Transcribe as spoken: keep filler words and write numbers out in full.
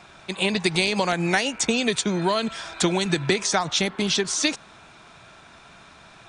And ended the game on a nineteen to two run to win the Big South Championship. Six